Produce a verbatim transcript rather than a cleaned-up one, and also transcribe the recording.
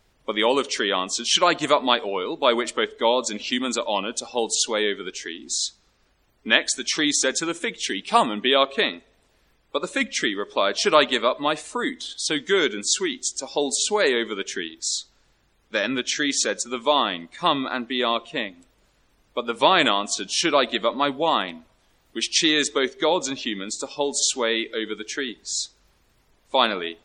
But the olive tree answered, should I give up my oil, by which both gods and humans are honored, to hold sway over the trees? Next the tree said to the fig tree, come and be our king. But the fig tree replied, should I give up my fruit, so good and sweet, to hold sway over the trees? Then the tree said to the vine, come and be our king. But the vine answered, should I give up my wine, which cheers both gods and humans, to hold sway over the trees? Finally,